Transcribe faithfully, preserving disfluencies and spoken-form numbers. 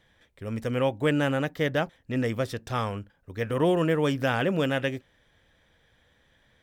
Kilomita mĩrongo ĩnana na kenda nĩ Naivasha Town. Rũgendo rũrũ nĩ rwa ithaa rĩmwe na ndagĩka